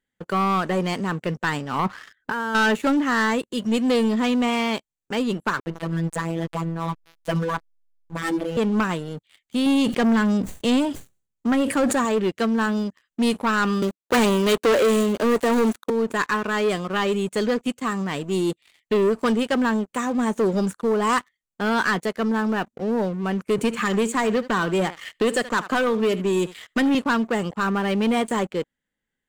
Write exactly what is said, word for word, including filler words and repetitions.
ก็ได้แนะนำกันไปเนาะเอ่อช่วงท้ายอีกนิดนึงให้แม่แม่หญิงฝากเป็นกำลังใจแล้วกันเนาะสำหรับนักเรียนใหม่ที่กำลังเอ๊ะไม่เข้าใจหรือกำลังมีความแกว่งในตัวเองเออจะโฮมสคูลจะอะไรอย่างไรดีจะเลือกทิศทางไหนดีหรือคนที่กำลังก้าวมาสู่โฮมสคูลแล้วเอออาจจะกำลังแบบโอ้มันคือทิศทางที่ใช่หรือเปล่าเนี่ยหรือจะกลับเข้าโรงเรียนดีมันมีความแกว่งความอะไรไม่แน่ใจเกิด